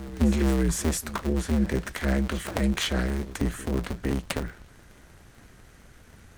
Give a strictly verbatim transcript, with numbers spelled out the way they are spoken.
easily resist causing that kind of anxiety for the baker.